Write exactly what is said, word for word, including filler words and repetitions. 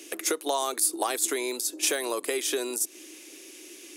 like trip logs, live streams, sharing locations,